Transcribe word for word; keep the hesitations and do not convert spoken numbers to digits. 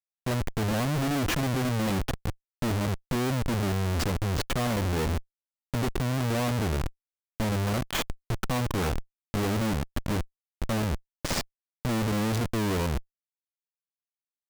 Like the one who treated nature, who had feared the demons of his childhood, he became a wanderer, and much a conqueror, radiant with triumphs through the musical world.